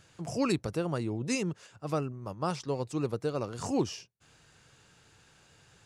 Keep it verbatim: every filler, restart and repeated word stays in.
שמחו להיפטר מהיהודים, אבל ממש לא רצו לוותר על הרכוש.